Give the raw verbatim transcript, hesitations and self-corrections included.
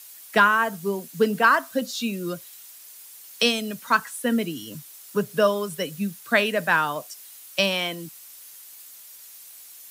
God will, when God puts you in proximity with those that you've prayed about and